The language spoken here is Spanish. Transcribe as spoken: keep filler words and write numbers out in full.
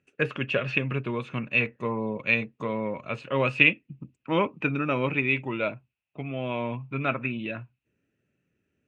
escuchar siempre tu voz con eco, eco, as- algo así, o tener una voz ridícula, como de una ardilla.